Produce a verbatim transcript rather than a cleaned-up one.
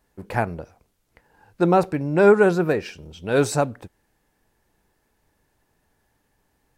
of candour. There must be no reservations, no subterfuge.